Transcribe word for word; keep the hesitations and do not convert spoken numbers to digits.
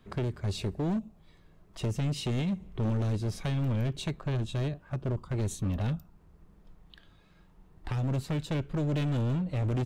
클릭하시고 재생시 노멀라이즈 사용을 체크하도록 하겠습니다. 다음으로 설치할 프로그램은 에브리